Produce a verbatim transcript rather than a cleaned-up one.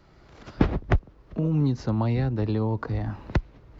умница моя далекая